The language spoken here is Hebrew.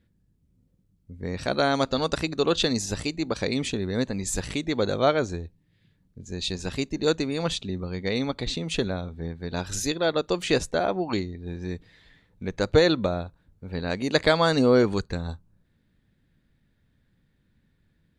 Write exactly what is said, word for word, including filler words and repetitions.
ואחד המתנות הכי גדולות שאני זכיתי בחיים שלי, באמת אני זכיתי בדבר הזה, זה שזכיתי להיות עם אמא שלי ברגעים הקשים שלה, ו- ולהחזיר לה לטוב שהיא עשתה עבורי, זה, זה, לטפל בה, ולהגיד לה כמה אני אוהב אותה.